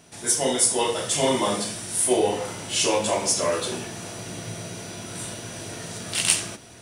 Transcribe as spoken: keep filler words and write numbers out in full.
This poem is called Atonement for Sean Thomas Doherty.